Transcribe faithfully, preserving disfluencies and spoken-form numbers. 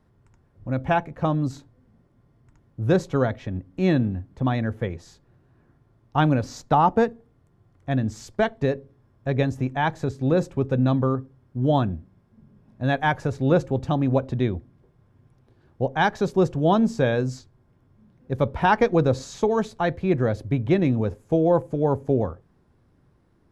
When a packet comes this direction in to my interface, I'm going to stop it and inspect it against the access list with the number one. And that access list will tell me what to do. Well, access list one says if a packet with a source I P address beginning with four four four,